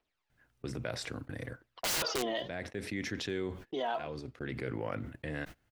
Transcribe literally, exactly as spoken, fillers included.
was the best Terminator. I've seen it. Back to the Future two. Yeah. That was a pretty good one. And